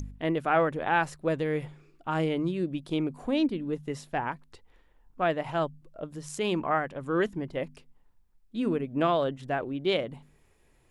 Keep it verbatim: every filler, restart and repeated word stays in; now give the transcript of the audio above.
And if I were to ask whether I and you became acquainted with this fact by the help of the same art of arithmetic, you would acknowledge that we did.